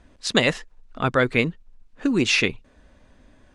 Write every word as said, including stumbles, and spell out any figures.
"Smith," I broke in, "who is she?"